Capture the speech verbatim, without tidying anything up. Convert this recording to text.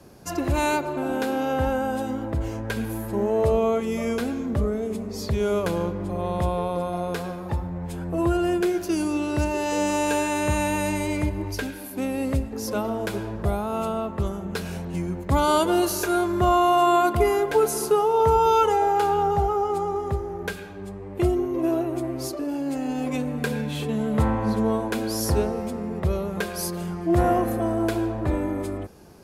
To happen before you embrace your heart, or will it be too late to fix all the problems you promised the market would sort out? Investigations won't save us. Well,